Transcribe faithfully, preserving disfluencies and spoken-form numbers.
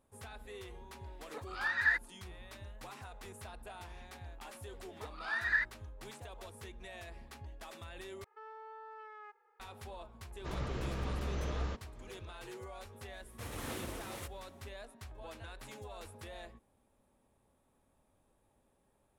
but nothing was there.